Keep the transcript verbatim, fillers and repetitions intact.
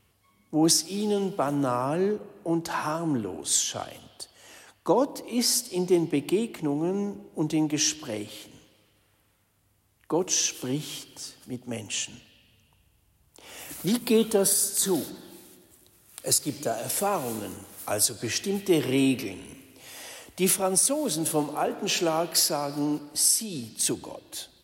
wo es ihnen banal und harmlos scheint. Gott ist in den Begegnungen und den Gesprächen. Gott spricht mit Menschen. Wie geht das zu? Es gibt da Erfahrungen, also bestimmte Regeln. Die Franzosen vom alten Schlag sagen Sie zu Gott.